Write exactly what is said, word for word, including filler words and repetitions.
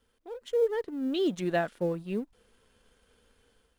Won't you let me do that for you?